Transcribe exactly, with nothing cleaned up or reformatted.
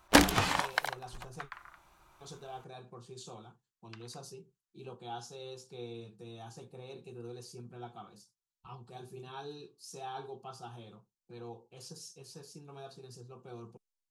eh, la sustancia no se te va a crear por sí sola, cuando no es así, y lo que hace es que te hace creer que te duele siempre la cabeza, aunque al final sea algo pasajero, pero ese, ese síndrome de abstinencia es lo peor